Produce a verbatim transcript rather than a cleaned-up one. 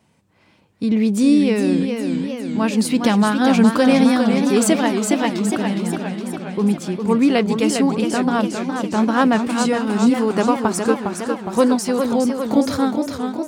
Il lui dit, euh, euh, moi je ne suis qu'un marin, je ne connais rien au métier. Et c'est vrai, c'est vrai qu'il ne connaît rien au métier. Pour lui, l'abdication est un drame. C'est un drame à plusieurs niveaux. D'abord parce que renoncer au trône contraint.